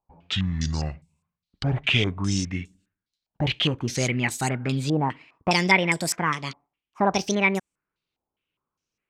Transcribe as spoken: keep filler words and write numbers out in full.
Tino, perché guidi? Perché ti fermi a fare benzina per andare in autostrada? Solo per finire al mio